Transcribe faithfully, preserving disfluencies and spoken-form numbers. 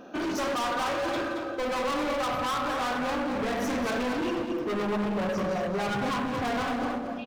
जब बात आई तो लोगों ने एक अफवाह फैला दिया कि वैक्सीन लगेगी, तो लोगों ने वैक्सीन